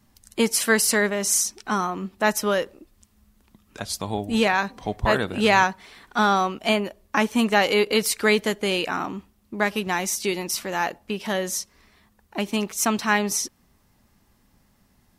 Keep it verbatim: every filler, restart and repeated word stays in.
It's for service. Um, that's what. That's the whole yeah whole part uh, of it. Yeah, right? um, and I think that it, it's great that they um, recognize students for that, because I think sometimes